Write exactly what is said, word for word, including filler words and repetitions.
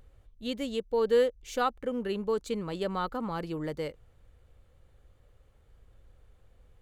இது இப்போது ஷாப்ட்ருங் ரிம்போச்சின் மையமாக மாறியுள்ளது.